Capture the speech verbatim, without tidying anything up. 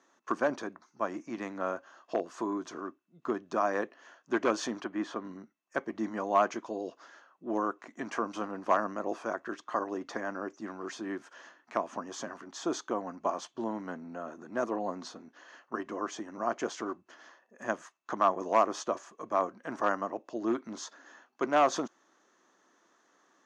prevented by eating uh, whole foods or good diet. There does seem to be some epidemiological work in terms of environmental factors. Carly Tanner at the University of California, San Francisco, and Bas Bloem in uh, the Netherlands, and Ray Dorsey in Rochester have come out with a lot of stuff about environmental pollutants. But now, since